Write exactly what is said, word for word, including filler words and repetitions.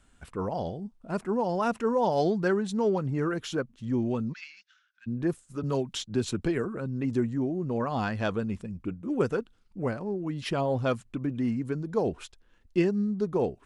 After all, after all, after all, there is no one here except you and me, and if the notes disappear, and neither you nor I have anything to do with it, well, we shall have to believe in the ghost. In the ghost.